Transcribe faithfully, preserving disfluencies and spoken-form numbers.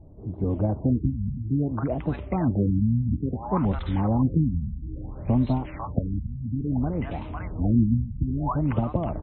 Yogakan biar di atas panggung tersebut malam ini. Sontak dari mereka menginginkan dapur.